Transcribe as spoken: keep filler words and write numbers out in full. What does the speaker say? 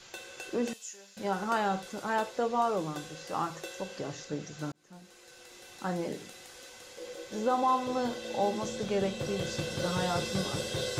Üzücü. Yani hayatı, hayatta var olan bir şey. Artık çok yaşlıydı zaten. Hani zamanlı olması gerektiği bir şekilde hayatın